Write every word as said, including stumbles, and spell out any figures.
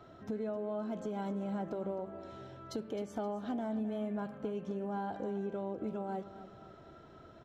두려워하지 아니하도록 주께서 하나님의 막대기와 의로 위로하시고